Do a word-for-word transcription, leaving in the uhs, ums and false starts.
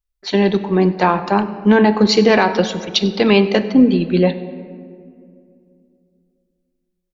La informazione documentata non è considerata sufficientemente attendibile.